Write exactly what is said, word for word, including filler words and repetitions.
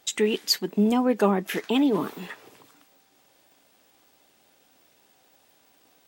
streets with no regard for anyone.